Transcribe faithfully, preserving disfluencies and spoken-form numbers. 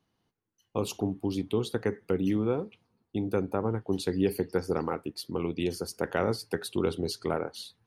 Els compositors d'aquest període intentaven aconseguir efectes dramàtics, melodies destacades i textures més clares.